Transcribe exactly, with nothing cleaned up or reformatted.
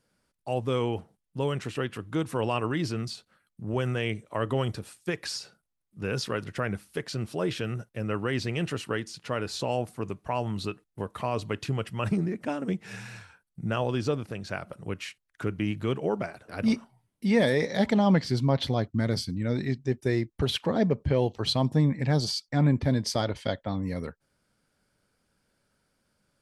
although low interest rates are good for a lot of reasons, when they are going to fix this, right, they're trying to fix inflation and they're raising interest rates to try to solve for the problems that were caused by too much money in the economy. Now all these other things happen, which could be good or bad. I don't know. Yeah, economics is much like medicine. You know, if, if they prescribe a pill for something, it has an unintended side effect on the other.